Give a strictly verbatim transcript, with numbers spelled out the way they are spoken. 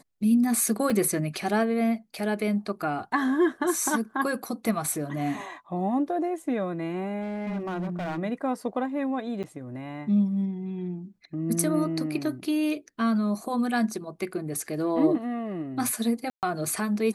みんなすごいですよね。キャラ弁、キャラ弁とか、すっごい凝ってますよね。本当ですようね。まあだからアメん。リカはそこら辺はいいですよね。うんうんうん。うーうちも時々、ん。あの、ホームランチ持ってくんですけうんど、まあ、うん。それでもあの、サンドイッチ